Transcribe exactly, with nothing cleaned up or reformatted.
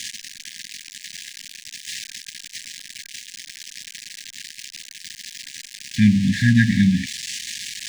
حلو، الخيمة جميلة.